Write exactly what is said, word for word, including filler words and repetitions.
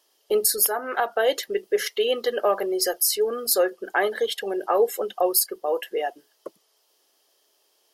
In Zusammenarbeit mit bestehenden Organisationen sollten Einrichtungen auf- und ausgebaut werden.